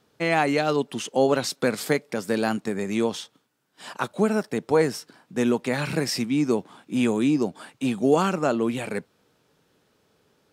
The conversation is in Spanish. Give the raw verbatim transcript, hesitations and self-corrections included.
he hallado tus obras perfectas delante de Dios. Acuérdate pues de lo que has recibido y oído, y guárdalo y arrepiéntete.